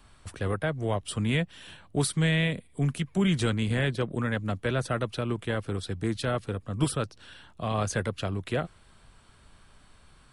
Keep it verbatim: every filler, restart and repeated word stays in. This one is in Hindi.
क्लेवर टैप, वो आप सुनिए। उसमें उनकी पूरी जर्नी है, जब उन्होंने अपना पहला स्टार्टअप चालू किया, फिर उसे बेचा, फिर अपना दूसरा सेटअप चालू किया।